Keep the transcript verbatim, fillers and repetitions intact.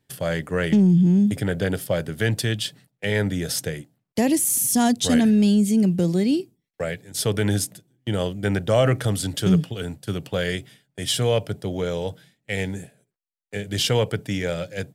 a grape, mm-hmm. it can identify the vintage and the estate. That is such right. an amazing ability. Right. And so then his, you know, then the daughter comes into mm. the pl- into the play. They show up at the will, and they show up at the uh, at